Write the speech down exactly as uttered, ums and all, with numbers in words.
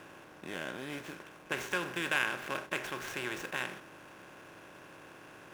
Yeah, they need to. They still do that for Xbox Series X.